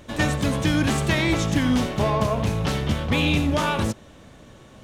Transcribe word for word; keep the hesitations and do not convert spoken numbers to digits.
Distance to the stage too far. Meanwhile